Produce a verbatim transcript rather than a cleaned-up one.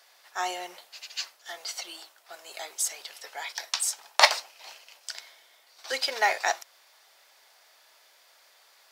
iron and three on the outside of the brackets. Looking now at